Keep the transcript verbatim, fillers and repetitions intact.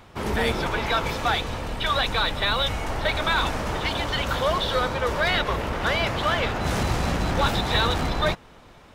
Hey, somebody's got me spiked. Kill that guy, Talon. Take him out. If he gets any closer, I'm gonna ram him. I ain't playing. Watch it, Talon. Break.